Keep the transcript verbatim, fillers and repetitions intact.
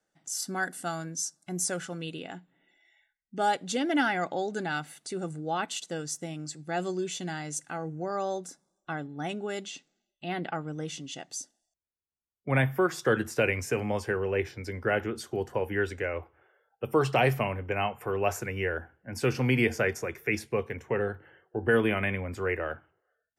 smartphones, and social media. But Jim and I are old enough to have watched those things revolutionize our world, our language, and our relationships. When I first started studying civil military relations in graduate school twelve years ago, the first iPhone had been out for less than a year, and social media sites like Facebook and Twitter were barely on anyone's radar.